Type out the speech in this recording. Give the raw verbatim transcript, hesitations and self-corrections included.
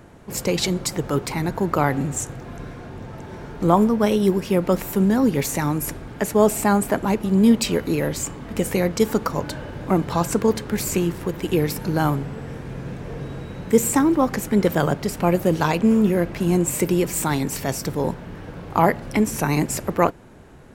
station to the botanical gardens. Along the way, you will hear both familiar sounds as well as sounds that might be new to your ears because they are difficult or impossible to perceive with the ears alone. This sound walk has been developed as part of the Leiden European City of Science Festival. Art and science are brought